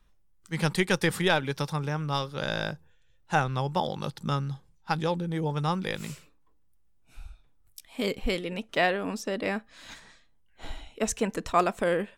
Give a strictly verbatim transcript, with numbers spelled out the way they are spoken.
Vi kan tycka att det är för jävligt att han lämnar eh, Hannah och barnet, men han gör det nog av en anledning. He- Hailey nickar och hon säger det. Jag ska inte tala för